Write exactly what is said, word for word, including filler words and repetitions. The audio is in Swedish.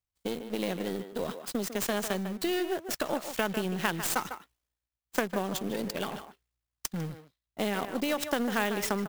vi lever i då. Som vi ska säga så här, du ska offra din hälsa för ett barn som du inte vill ha. Mm. Eh, och det är ofta den här liksom,